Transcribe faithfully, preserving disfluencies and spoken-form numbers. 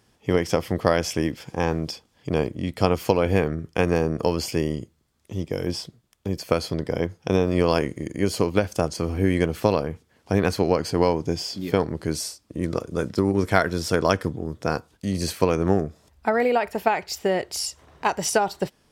he wakes up from cryosleep and, you know, you kind of follow him. And then obviously he goes, he's the first one to go. And then you're like, you're sort of left out of who you're going to follow. I think that's what works so well with this yeah. film, because you like, like all the characters are so likeable that you just follow them all. I really like the fact that at the start of the